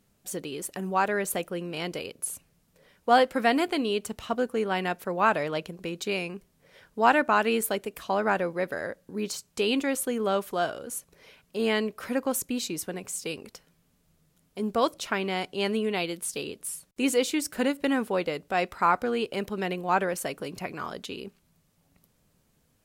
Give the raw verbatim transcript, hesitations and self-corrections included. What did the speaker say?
subsidies and water recycling mandates. While it prevented the need to publicly line up for water like in Beijing, water bodies like the Colorado River reached dangerously low flows, and critical species went extinct. In both China and the United States, these issues could have been avoided by properly implementing water recycling technology.